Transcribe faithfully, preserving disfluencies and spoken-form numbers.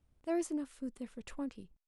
There is enough food there for twenty.